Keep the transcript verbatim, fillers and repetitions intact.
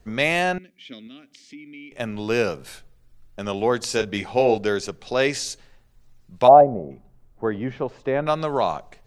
man shall not see me and live. And the Lord said, behold, there is a place by me where you shall stand on the rock.